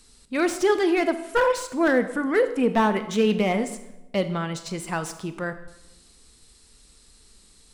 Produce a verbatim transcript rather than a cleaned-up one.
You're still to hear the first word from Ruthie about it, Jabez, admonished his housekeeper.